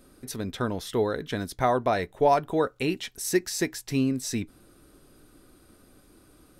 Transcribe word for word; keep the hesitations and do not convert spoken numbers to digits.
of internal storage, and it's powered by a quad-core H six sixteen C P U.